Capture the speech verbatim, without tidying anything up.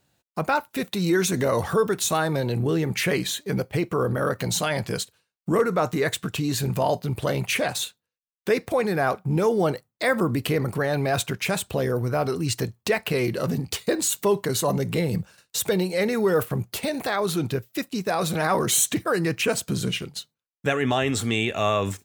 About fifty years ago, Herbert Simon and William Chase, in the paper American Scientist, wrote about the expertise involved in playing chess. They pointed out no one ever became a grandmaster chess player without at least a decade of intense focus on the game, spending anywhere from ten thousand to fifty thousand hours staring at chess positions. That reminds me of